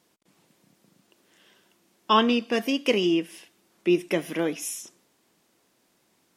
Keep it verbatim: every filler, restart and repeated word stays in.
Ond i byddu gryf, bydd gyfrwys.